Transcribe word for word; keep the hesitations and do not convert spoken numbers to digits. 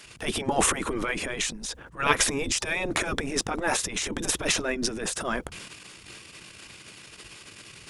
Taking more frequent vacations, relaxing each day and curbing his pugnacity should be the special aims of this type.